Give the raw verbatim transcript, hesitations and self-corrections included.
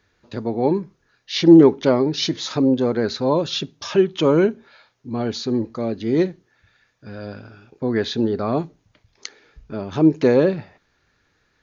마태복음 십육 장 십삼 절에서 십팔 절 말씀까지 보겠습니다. 함께